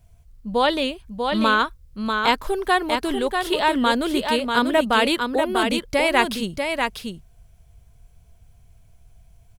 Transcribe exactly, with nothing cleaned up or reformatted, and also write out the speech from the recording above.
বলে, মা, মা এখনকার মতো লক্ষ্মী আর মানুলিকে আমরা বাড়ির অন্য দিকটায় রাখি।